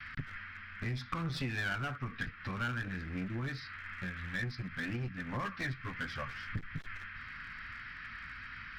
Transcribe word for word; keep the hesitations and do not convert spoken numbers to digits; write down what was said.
És considerada protectora de les vídues, els nens en perill de mort i els professors.